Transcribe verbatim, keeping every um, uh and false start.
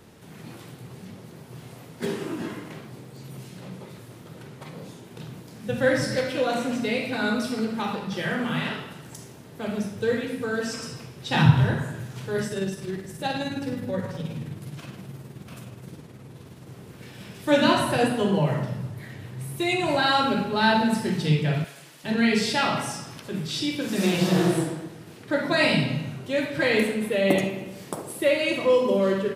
The first scripture lesson today comes from the prophet Jeremiah, from his thirty-first chapter, verses seven through fourteen. For thus says the Lord, sing aloud with gladness for Jacob, and raise shouts for the chief of the nations. Proclaim, give praise, and say, save, O Lord, your